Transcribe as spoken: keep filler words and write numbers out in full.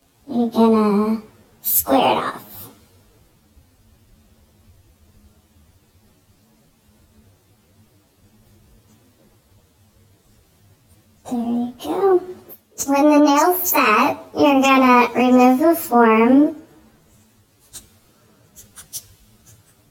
you're gonna square it off. There you go. When the nail's set, you're gonna remove the form